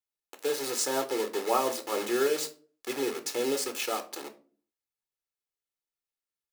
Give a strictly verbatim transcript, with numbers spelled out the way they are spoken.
This is a sample of the wilds of Honduras, giving you the tameness of Shopton.